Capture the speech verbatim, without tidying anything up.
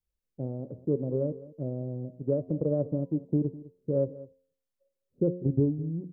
Uh, ještě jedna věc. Uh, udělal jsem pro vás nějaký kurz šest videí,